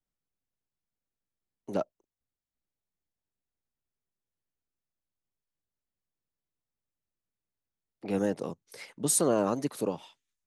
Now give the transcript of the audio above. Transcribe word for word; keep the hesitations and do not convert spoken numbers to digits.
لا. جماد اه. بص انا عندي اقتراح.